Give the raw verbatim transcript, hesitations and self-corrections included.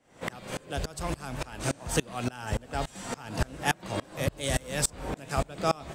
ครับแล้วก็ช่องทางผ่านทางสื่อออนไลน์นะครับผ่านทางแอปของ เอ ไอ เอส นะครับแล้วก็